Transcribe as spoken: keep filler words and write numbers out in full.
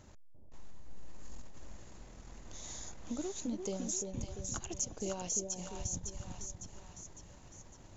грустный дэнс артик и асти